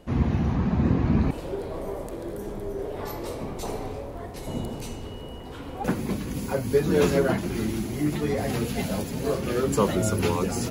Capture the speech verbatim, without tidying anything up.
I've been there, never actually. Usually I go to Delta. It's all been some vlogs.